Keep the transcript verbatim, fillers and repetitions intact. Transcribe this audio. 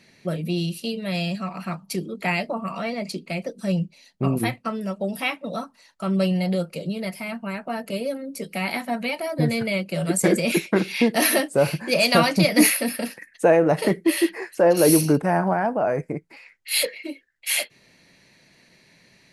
Bởi vì khi mà họ học chữ cái của họ ấy là chữ cái tượng hình, họ Ừ. phát âm nó cũng khác nữa. Còn mình là được kiểu như là tha hóa qua cái um, chữ cái alphabet á, cho nên là kiểu nó sẽ dễ sao dễ sao nói chuyện. sao em lại sao em lại dùng từ tha hóa vậy?